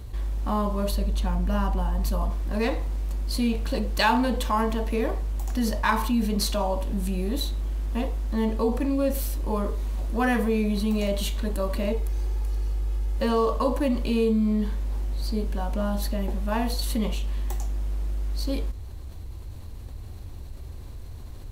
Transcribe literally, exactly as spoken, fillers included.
Oh, Works Like a Charm, blah blah, and so on. Okay, so you click download torrent up here. This is after you've installed Views, right? And then open with, or whatever you're using it, just click OK. It'll open in, see, blah blah, scanning for virus, finished. See,